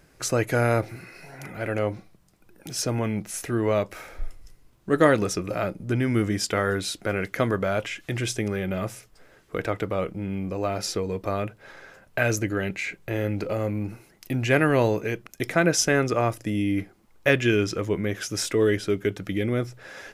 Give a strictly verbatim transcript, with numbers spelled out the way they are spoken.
Looks like, uh, I don't know, someone threw up. Regardless of that, the new movie stars Benedict Cumberbatch, interestingly enough, who I talked about in the last solo pod, as the Grinch. And um, in general, it, it kind of sands off the edges of what makes the story so good to begin with.